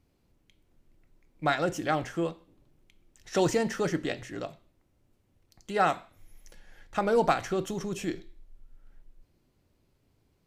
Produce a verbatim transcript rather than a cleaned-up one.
买了几辆车。首先，车是贬值的；第二，他没有把车租出去，